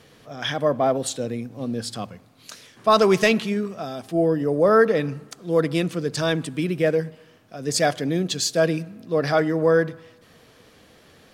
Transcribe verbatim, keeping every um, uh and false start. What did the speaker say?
uh, have our Bible study on this topic. Father, we thank you uh, for your word, and Lord, again, for the time to be together uh, this afternoon to study, Lord, how your word